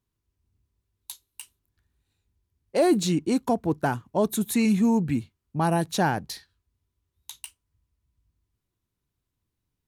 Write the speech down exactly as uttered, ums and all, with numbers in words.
E ji ịkọpụta ọtụtụ ihe ubi mara Chad.